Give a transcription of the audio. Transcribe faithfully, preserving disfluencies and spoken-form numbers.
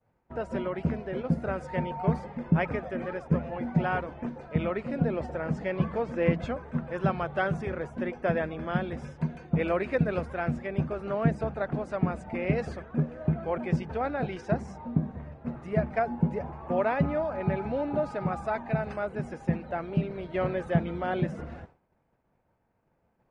El origen de los transgénicos, hay que entender esto muy claro. El origen de los transgénicos, de hecho, es la matanza irrestricta de animales. El origen de los transgénicos no es otra cosa más que eso, porque si tú analizas, día, día, por año en el mundo se masacran más de sesenta mil millones de animales.